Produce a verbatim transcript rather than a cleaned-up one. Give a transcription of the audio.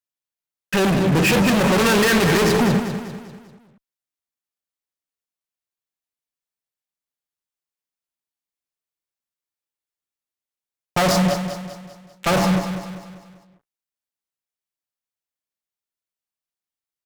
حلو. بتحب المكرونه اللي هي نجريسكو؟ حصل حصل